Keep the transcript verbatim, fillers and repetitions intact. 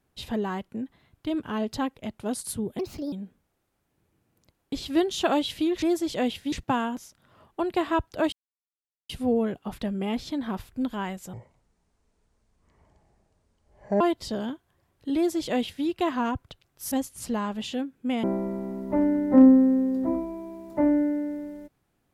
verleiten, dem Alltag etwas zu entfliehen. Ich wünsche euch viel, lese ich euch viel Spaß und gehabt euch wohl auf der märchenhaften Reise. Heute lese ich euch wie gehabt westslawische Märchen.